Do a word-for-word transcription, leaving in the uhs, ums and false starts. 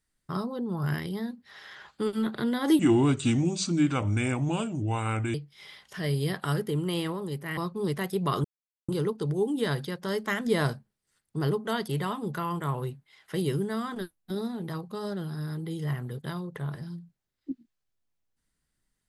ở bên ngoài á, nó, nó Ví dụ là chị muốn xin đi làm nail mới quà đi. thì á, ở tiệm nail á, người ta người ta chỉ bận vào lúc từ bốn giờ cho tới tám giờ, mà lúc đó chị đón một con rồi, phải giữ nó nữa, đâu có là đi làm được đâu, trời ơi.